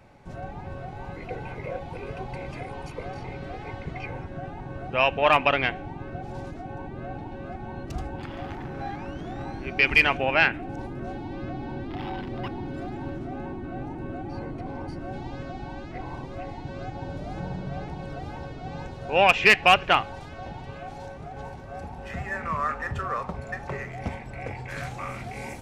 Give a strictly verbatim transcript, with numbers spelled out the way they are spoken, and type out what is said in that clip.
இதோ போறான் பாருங்க. இப்ப எப்படி நான் போவேன்? Oh shit, பாத்துட்டான்.